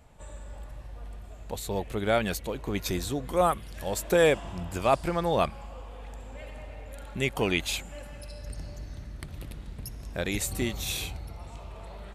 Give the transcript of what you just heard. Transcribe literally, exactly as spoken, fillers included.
Posle ovog proigravanja Stojkovića iz ugla ostaje dva prema nula. Nikolić. Ristić.